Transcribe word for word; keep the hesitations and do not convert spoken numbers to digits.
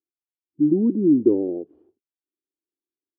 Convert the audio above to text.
Ludendorff